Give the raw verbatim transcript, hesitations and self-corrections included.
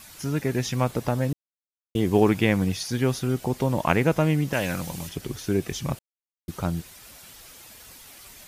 続けてしまったために、ボールゲームに出場することのありがたみみたいなのが、まあちょっと薄れてしまった感じ。